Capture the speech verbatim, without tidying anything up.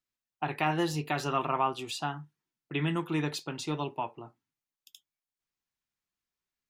Arcades i casa del Raval Jussà, primer nucli d'expansió del poble.